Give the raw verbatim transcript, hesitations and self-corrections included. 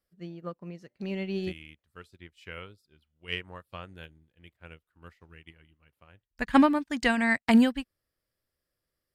the local music community. The diversity of shows is way more fun than any kind of commercial radio you might find. Become a monthly donor and you'll be